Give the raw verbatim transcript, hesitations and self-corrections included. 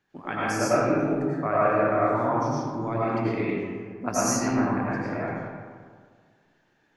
Ein Standpunkt bei der Kantischen Dualität, was Sinn erklärt.